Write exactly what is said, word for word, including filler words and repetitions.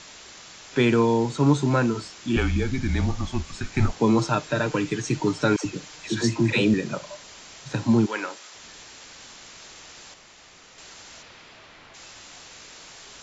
pero somos humanos y la habilidad que tenemos nosotros es que nos podemos adaptar a cualquier circunstancia. Eso es increíble, ¿no? Eso es muy bueno.